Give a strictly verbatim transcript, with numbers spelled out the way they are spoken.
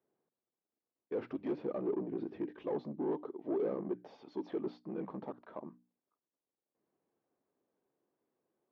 Er studierte an der Universität Klausenburg, wo er mit Sozialisten in Kontakt kam.